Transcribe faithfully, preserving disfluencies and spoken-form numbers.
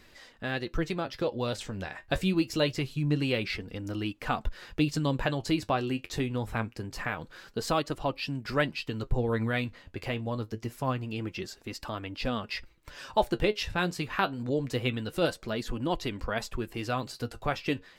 And it pretty much got worse from there. A few weeks later, humiliation in the League Cup. Beaten on penalties by League Two Northampton Town, the sight of Hodgson drenched in the pouring rain became one of the defining images of his time in charge. Off the pitch, fans who hadn't warmed to him in the first place were not impressed with his answer to the question,